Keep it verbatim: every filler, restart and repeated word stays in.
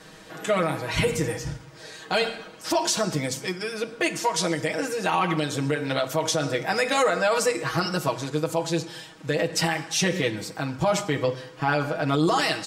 God, I hated it. I mean, fox hunting is... There's a big fox hunting thing. There's these arguments in Britain about fox hunting. And they go around, they obviously hunt the foxes because the foxes, they attack chickens. And posh people have an alliance